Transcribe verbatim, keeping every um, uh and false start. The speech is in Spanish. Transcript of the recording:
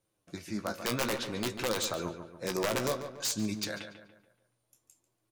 Participación del exministro de Salud, Eduardo Schnitzler.